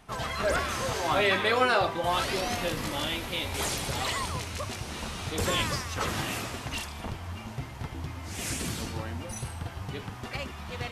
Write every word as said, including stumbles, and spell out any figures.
Oh, yeah, you may want to block it because mine can't get stuff. So thanks, Chunk. Yep.